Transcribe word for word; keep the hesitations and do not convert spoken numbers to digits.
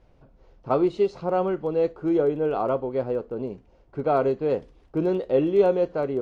다윗이 사람을 보내 그 여인을 알아보게 하였더니 그가 아뢰되 그는 엘리암의 딸이요